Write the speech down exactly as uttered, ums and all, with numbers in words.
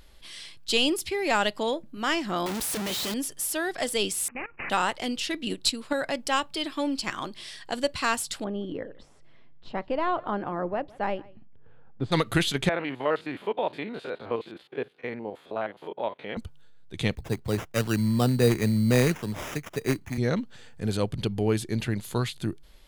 Jane's periodical, My Home, submissions serve as a snapshot and tribute to her adopted hometown of the past twenty years. Check it out on our website. The Summit Christian Academy varsity football team is set to host its fifth annual flag football camp. The camp will take place every Monday in May from six to eight p.m. and is open to boys entering first through